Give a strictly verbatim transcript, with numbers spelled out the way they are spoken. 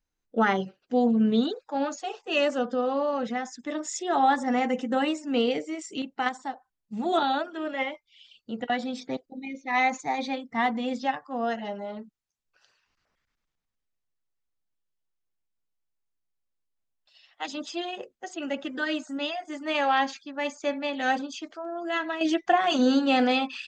Uai, por mim, com certeza. Eu tô já super ansiosa, né? Daqui dois meses e passa voando, né? Então a gente tem que começar a se ajeitar desde agora, né? A gente, assim, daqui dois meses, né? Eu acho que vai ser melhor a gente ir para um lugar mais de prainha, né?